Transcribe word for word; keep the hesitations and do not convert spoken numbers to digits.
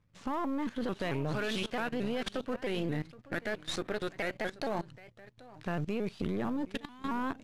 Πάω μέχρι το τέλος. Χρονικά δηλαδή αυτό πότε είναι? Μετά στο πρώτο τέταρτο? Τα δύο χιλιόμετρα